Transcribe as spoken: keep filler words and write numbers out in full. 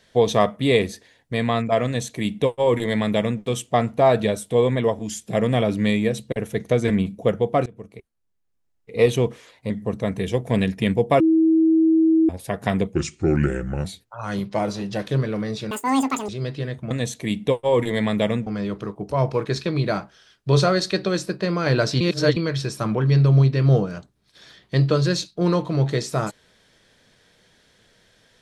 posapiés, me mandaron escritorio, me mandaron dos pantallas, todo me lo ajustaron a las medidas perfectas de mi cuerpo, parce, porque eso es importante, eso con el tiempo, parce, sacando pues problemas. Ay, parce, ya que me lo mencionas, todo eso, parce, sí me tiene como un escritorio, me mandaron como medio preocupado, porque es que mira, vos sabes que todo este tema de las Alzheimer se están volviendo muy de moda. Entonces uno como que está